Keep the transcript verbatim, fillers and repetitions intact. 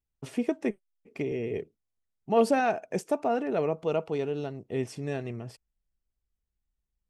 Fíjate que, o sea, está padre, la verdad, poder apoyar el, an- el cine de animación.